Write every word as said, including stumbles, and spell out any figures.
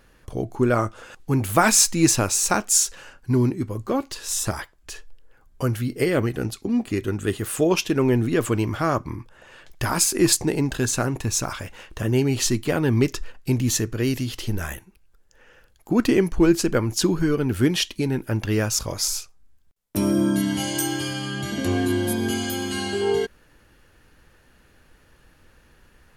Procula. Und was dieser Satz nun über Gott sagt und wie er mit uns umgeht und welche Vorstellungen wir von ihm haben, das ist eine interessante Sache. Da nehme ich Sie gerne mit in diese Predigt hinein. Gute Impulse beim Zuhören wünscht Ihnen Andreas Ross.